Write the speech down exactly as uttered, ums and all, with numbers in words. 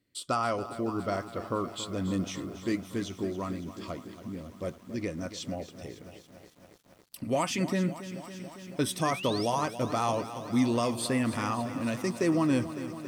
style quarterback to Hurts than Minshew. Big physical running type, you know. But again, that's small potatoes. Washington has talked a lot about we love Sam Howell, and I think they want to